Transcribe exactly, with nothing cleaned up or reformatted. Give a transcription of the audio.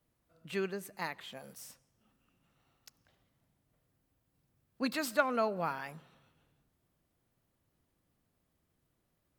Judah's actions. We just don't know why.